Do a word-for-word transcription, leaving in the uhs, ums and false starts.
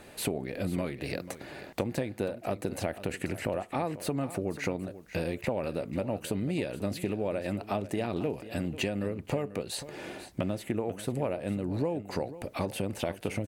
såg en möjlighet. De tänkte att en traktor skulle klara allt som en Fordson eh, klarade, men också mer. Den skulle vara en allt-i-allo, en general purpose. Men den skulle också vara en row crop, alltså en traktor som